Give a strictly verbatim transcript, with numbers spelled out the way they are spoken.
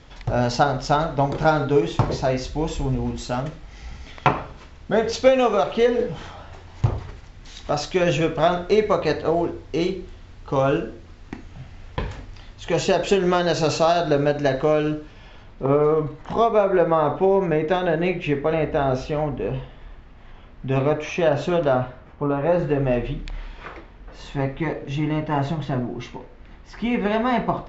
euh, centre-centre. Donc trente-deux, ça fait seize pouces au niveau du centre. Mais un petit peu un overkill. Parce que je vais prendre et pocket hole et colle. Est-ce que c'est absolument nécessaire de mettre de la colle? Euh, probablement pas, mais étant donné que j'ai pas l'intention de, de retoucher à ça dans, pour le reste de ma vie, ça fait que j'ai l'intention que ça ne bouge pas. Ce qui est vraiment important